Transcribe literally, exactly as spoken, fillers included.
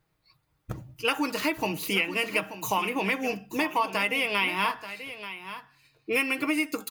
แล้วคุณจะให้ผมเสียเงินกับของที่ผมไม่ภูมิไม่พอใจได้ยังไงฮะเงินมันก็ไม่ใช่